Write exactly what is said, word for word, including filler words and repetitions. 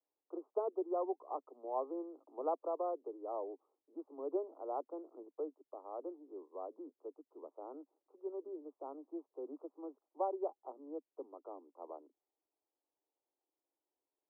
کرشنا دریاوُک اکھ معاوِن ملاپرابھا دریاو یُس مٲدٲنی علاقن أنٛدۍ پٔکۍ پہاڑن ہٕنٛزِ وادی ژٔٹِتھ چھُ وسان چھُ جنوٗبی ہندوستان کِس تٲریٖخس منٛز واریاہ اہمیت تہٕ مقام تھاوان